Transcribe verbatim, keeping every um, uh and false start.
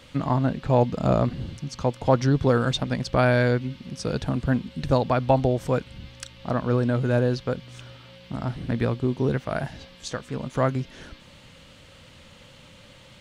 on it called uh, it's called Quadrupler or something. It's by it's a tone print developed by Bumblefoot. I don't really know who that is, but uh, maybe I'll Google it if I start feeling froggy.